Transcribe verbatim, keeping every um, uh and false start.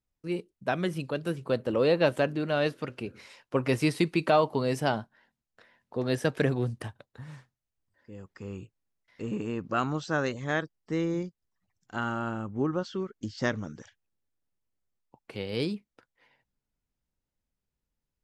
Sí, dame el cincuenta cincuenta, lo voy a gastar de una vez porque, porque sí estoy picado con esa, con esa pregunta. Ok, ok. Eh, vamos a dejarte a Bulbasaur y Charmander. Ok.